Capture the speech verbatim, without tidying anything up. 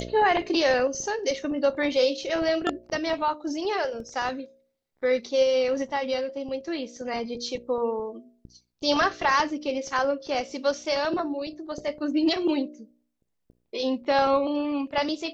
que eu era criança, desde que eu me dou por gente, eu lembro da minha avó cozinhando, sabe? Porque os italianos têm muito isso, né? De tipo. Tem uma frase que eles falam que é: se você ama muito, você cozinha muito. Então, pra mim sempre